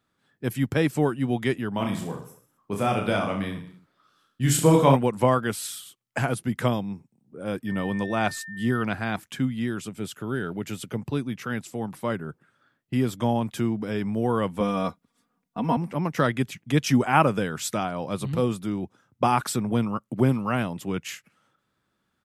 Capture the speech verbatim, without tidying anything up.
If you pay for it, you will get your money's worth, without a doubt. I mean, you spoke on what Vargas has become, uh, you know, in the last year and a half, two years of his career, which is a completely transformed fighter. He has gone to a more of a, I'm, I'm, I'm going to try to get you, get you out of there style, as mm-hmm. opposed to box and win win rounds, which